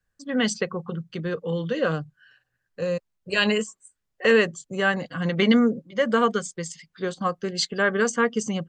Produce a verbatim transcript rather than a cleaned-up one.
bir meslek okuduk gibi oldu ya. Ee, yani evet, yani hani benim bir de daha da spesifik, biliyorsun halkla ilişkiler biraz herkesin